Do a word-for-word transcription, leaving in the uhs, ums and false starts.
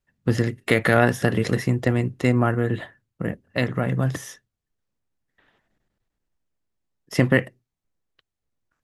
Pues el que acaba de salir recientemente, Marvel, Ri- el Rivals. Siempre,